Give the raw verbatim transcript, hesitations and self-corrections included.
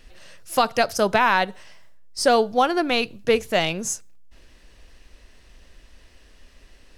fucked up so bad. So one of the make big things